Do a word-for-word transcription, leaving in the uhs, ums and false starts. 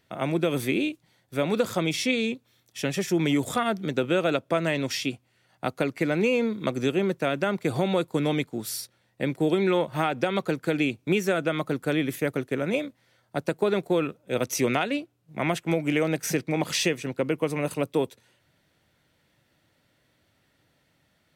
העמוד הרביעי, והעמוד החמישי, שאני חושב שהוא מיוחד, מדבר על הפן האנושי. הכלכלנים מגדירים את האדם כהומו אקונומיקוס. הם קוראים לו האדם הכלכלי. מי זה האדם הכלכלי לפי הכלכלנים? אתה קודם כל רציונלי, ממש כמו גיליון אקסל, כמו מחשב שמקבל כל הזמן החלטות.